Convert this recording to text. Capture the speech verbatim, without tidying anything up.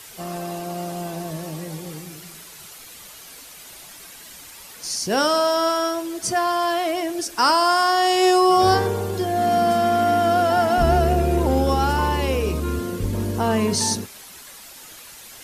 Sometimes I wonder why I